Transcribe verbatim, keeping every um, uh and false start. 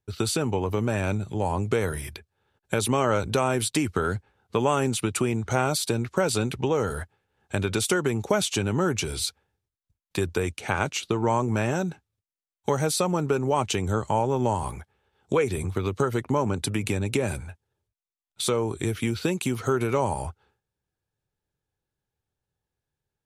with the symbol of a man long buried. As Mara dives deeper, the lines between past and present blur, and a disturbing question emerges. Did they catch the wrong man? Or has someone been watching her all along, waiting for the perfect moment to begin again? So if you think you've heard it all,